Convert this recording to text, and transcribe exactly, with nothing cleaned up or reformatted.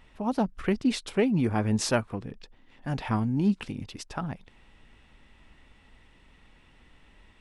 What a pretty string you have encircled it, and how neatly it is tied."